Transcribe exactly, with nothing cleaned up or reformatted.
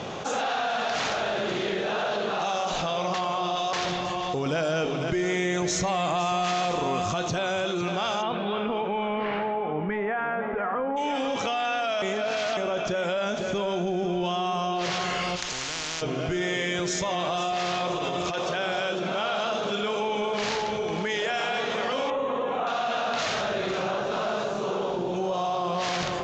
أحرار ولبي صرخة المظلوم يدعو خيرة الثوار ولبي صرخة المظلوم يدعو